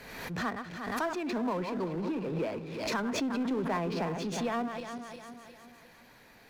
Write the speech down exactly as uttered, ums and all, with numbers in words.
判发现程某是个无业人员，长期居住在陕西西安。